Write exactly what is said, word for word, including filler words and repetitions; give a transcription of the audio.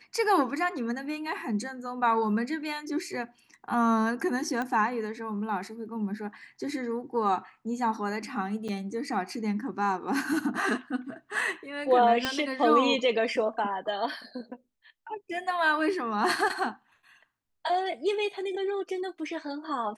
这个我不知道你们那边应该很正宗吧？我们这边就是，嗯、可能学法语的时候，我们老师会跟我们说，就是如果你想活得长一点，你就少吃点可爸爸，因为可能说那我是个肉，同意这个说法的。真的吗？为什么？呃，因为它那个肉真的不是很好，